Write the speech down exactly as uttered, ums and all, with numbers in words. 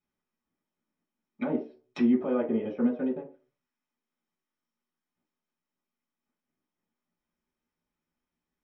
Nice. Do you play like any instruments or anything?